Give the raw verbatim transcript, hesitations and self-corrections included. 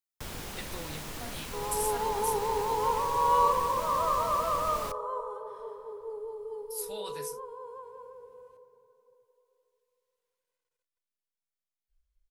そうです。